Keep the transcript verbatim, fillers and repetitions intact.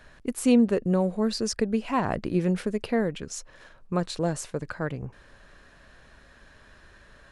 It seemed that no horses could be had, even for the carriages, much less for the carting.